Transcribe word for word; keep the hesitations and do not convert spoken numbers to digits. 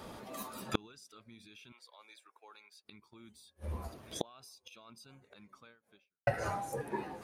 The list of musicians on these recordings includes Plas Johnson and Claire Fischer.